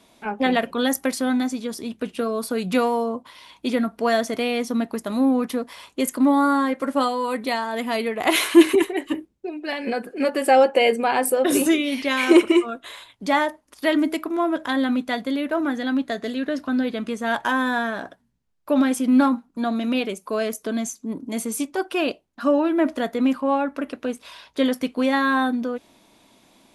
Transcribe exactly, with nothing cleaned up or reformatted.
Ah, de ok. hablar con las personas y yo, y pues yo soy yo y yo no puedo hacer eso, me cuesta mucho y es como, ay, por favor, ya deja de llorar. En plan, no, te- no te sabotees más, Sofi. Sí, ya, por favor. Ya realmente como a la mitad del libro, más de la mitad del libro es cuando ella empieza a como a decir, no, no me merezco esto, nes- necesito que Howell me trate mejor porque pues yo lo estoy cuidando.